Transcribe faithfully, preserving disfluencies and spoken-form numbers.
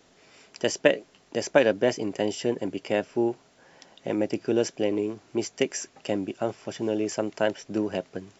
despite despite the best intentions and be careful and meticulous planning mistakes can be unfortunately sometimes do happen